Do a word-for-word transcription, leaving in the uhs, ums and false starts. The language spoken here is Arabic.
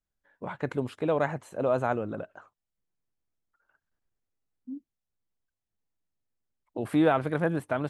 وحكت له مشكله ورايحه تساله ازعل ولا لا. وفي على فكره في ناس بتستعمل